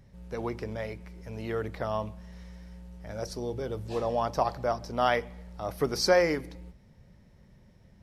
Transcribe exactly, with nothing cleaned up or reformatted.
that we can make in the year to come. And that's a little bit of what I want to talk about tonight. Uh, for the saved,